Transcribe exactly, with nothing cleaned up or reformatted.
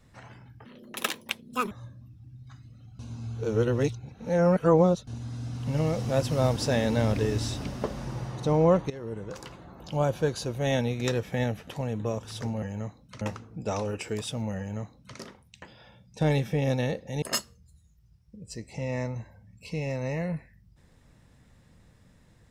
Better wait. Yeah, or what? You know what? That's what I'm saying nowadays. If it don't work, get rid of it. Why fix a fan? You can get a fan for twenty bucks somewhere, you know, or Dollar Tree somewhere, you know. Tiny fan. Any. It's a can. Can air.